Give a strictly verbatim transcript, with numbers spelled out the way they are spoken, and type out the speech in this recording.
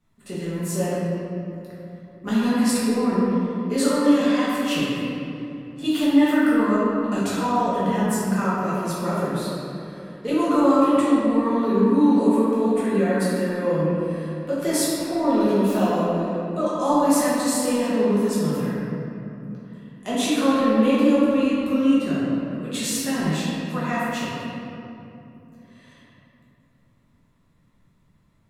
to them and said, "My youngest born is only a half-chick. He can never grow up a tall and handsome cock like his brothers. They will go out into the world and rule over poultry yards of their own, but this poor little fellow will always have to stay at home with his mother." And she called him Medio Pulito, which is Spanish for half-chick.